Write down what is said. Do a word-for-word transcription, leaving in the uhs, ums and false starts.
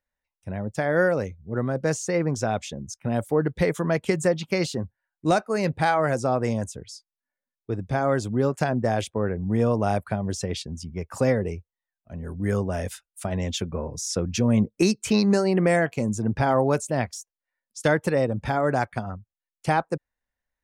Can I retire early? What are my best savings options? Can I afford to pay for my kids' education? Luckily, Empower has all the answers. With Empower's real-time dashboard and real live conversations, you get clarity on your real-life financial goals. So join eighteen million Americans and Empower what's next. Start today at empower dot com. Tap the